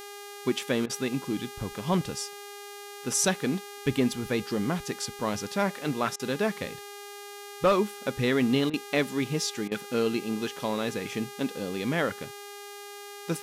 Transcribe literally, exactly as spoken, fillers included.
which famously included Pocahontas. The second begins with a dramatic surprise attack and lasted a decade. Both appear in nearly every history of early English colonization and early America. The